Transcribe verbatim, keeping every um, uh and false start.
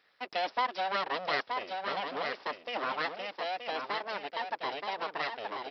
કેસર જેવા રંગ આપે અને મૂળ શક્તિ હોવાથી તે કેસરનો વિકલ્પ તરીકે વપરાતી હતી.